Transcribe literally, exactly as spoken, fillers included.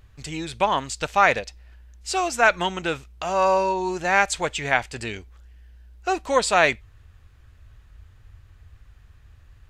to use bombs to fight it. So is that moment of, oh, that's what you have to do. Of course, I